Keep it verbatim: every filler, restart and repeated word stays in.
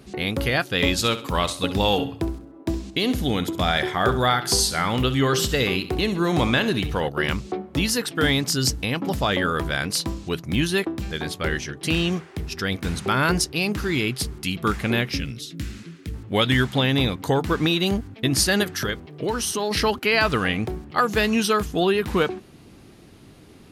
and cafes across the globe. Influenced by Hard Rock's Sound of Your Stay in-room amenity program, these experiences amplify your events with music that inspires your team, strengthens bonds, and creates deeper connections. Whether you're planning a corporate meeting, incentive trip, or social gathering, our venues are fully equipped